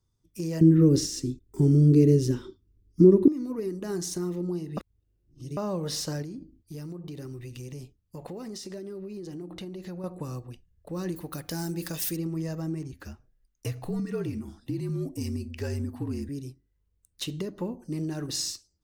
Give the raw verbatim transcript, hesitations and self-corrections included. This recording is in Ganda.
Ian Ross Omungereza mu lukumi mu lwenda nsanvu mu ebiri Paul Sali yamuddira mu bigere. Okuwanyisiganya obuyinza n'okutendekebwa kwabwe kwali ku katambi ka firimu y'Abamerika. Ekkuumiro lino lirimu emigga emikulu ebiri, Kidepo ne Nalusi.